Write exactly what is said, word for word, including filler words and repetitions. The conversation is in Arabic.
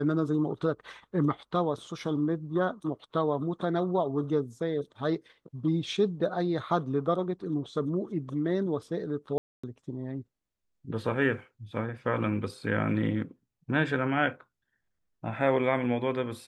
ان انا زي ما قلت لك محتوى السوشيال ميديا محتوى متنوع وجذاب، هي بيشد اي حد لدرجه انه سموه ادمان وسائل التواصل الاجتماعي. ده صحيح صحيح فعلا، بس يعني ماشي أنا معاك، هحاول أعمل الموضوع ده بس